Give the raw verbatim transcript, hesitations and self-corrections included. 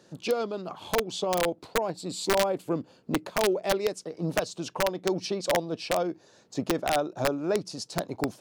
German wholesale prices slide from Nicole Elliott at Investors Chronicle. She's on the show to give our, her latest technical